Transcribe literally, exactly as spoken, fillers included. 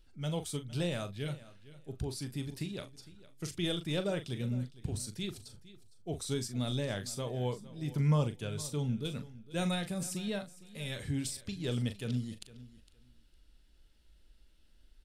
men också glädje och positivitet. För spelet är verkligen positivt, också i sina lägsta och lite mörkare stunder. Det enda jag kan se är hur spelmekanik